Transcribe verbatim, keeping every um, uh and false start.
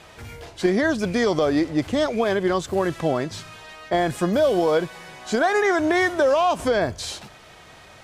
So here's the deal, though. You, you can't win if you don't score any points. And for Millwood, so they didn't even need their offense.